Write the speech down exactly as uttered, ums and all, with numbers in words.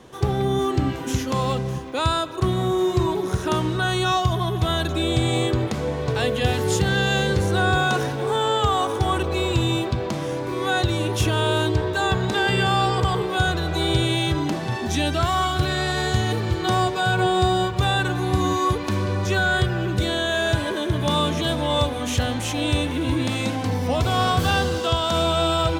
خداوندا